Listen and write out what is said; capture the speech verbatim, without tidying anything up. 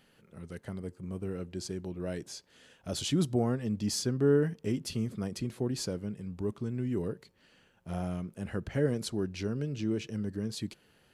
or the kind of like the mother of disabled rights. Uh, so she was born in December eighteenth, nineteen forty-seven in Brooklyn, New York. Um, and her parents were German Jewish immigrants who